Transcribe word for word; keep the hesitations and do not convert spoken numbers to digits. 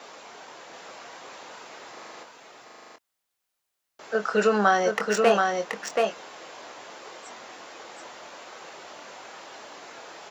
그 그룹만의 그 특색. 그룹만의 특색.